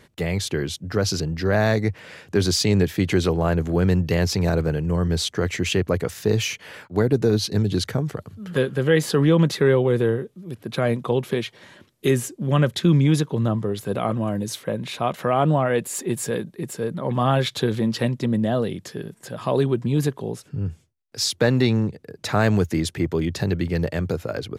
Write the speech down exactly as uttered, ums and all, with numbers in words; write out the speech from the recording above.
gangsters, dresses in drag. There's a scene that features a line of women dancing out of an enormous structure shaped like a fish. Where did those images come from? The the very surreal material where they're with the giant goldfish is one of two musical numbers that Anwar and his friends shot. For Anwar, it's it's a it's an homage to Vincente Minnelli, to, to Hollywood musicals. Mm. Spending time with these people, you tend to begin to empathize with